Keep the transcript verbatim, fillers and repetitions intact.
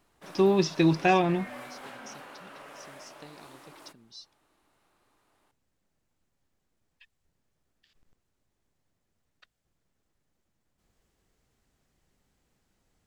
tú si te gustaba, ¿no? Sometimes accepted since they are victims.